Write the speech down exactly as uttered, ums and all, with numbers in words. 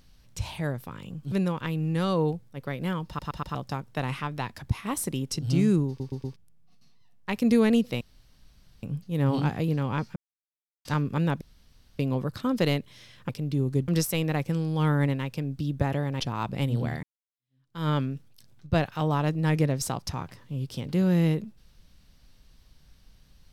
terrifying. Even though I know, like right now, pop, pop, pop, pop talk, that I have that capacity to mm-hmm. do, I can do anything. You know, mm-hmm. I, you know, I, I'm, I'm not being overconfident. I can do a good, I'm just saying that I can learn and I can be better in a job anywhere. Mm-hmm. Um, but a lot of negative self-talk. You can't do it.